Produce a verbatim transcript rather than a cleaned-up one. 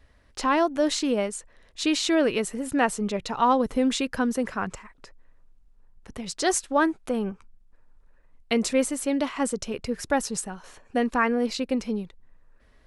Child though she is, she surely is his messenger to all with whom she comes in contact. But there's just one thing." And Teresa seemed to hesitate to express herself. Then finally she continued,